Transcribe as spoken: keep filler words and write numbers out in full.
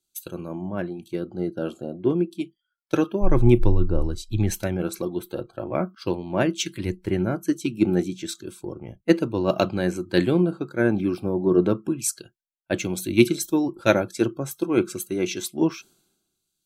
сторонам маленькие одноэтажные домики, тротуаров не полагалось, и местами росла густая трава, шел мальчик лет тринадцати в гимназической форме. Это была одна из отдаленных окраин южного города Пыльска, о чем свидетельствовал характер построек, состоящий сплошь